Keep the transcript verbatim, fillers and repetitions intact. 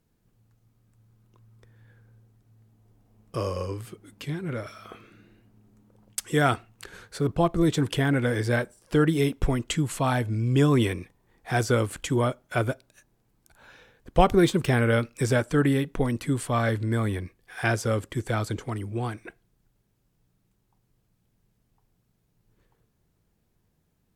of Canada. Yeah, so the population of Canada is at thirty-eight point two five million as of two. Uh, uh, the, the population of Canada is at thirty-eight point two five million as of two thousand twenty-one.